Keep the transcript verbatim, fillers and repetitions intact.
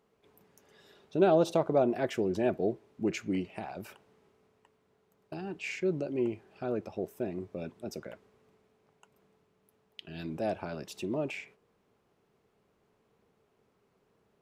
So now let's talk about an actual example, which we have. That should let me highlight the whole thing, but that's okay. And that highlights too much.